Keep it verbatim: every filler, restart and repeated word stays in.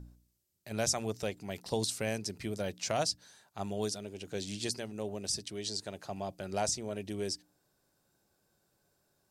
unless I'm with like my close friends and people that I trust, I'm always under control because you just never know when a situation is going to come up. And last thing you want to do is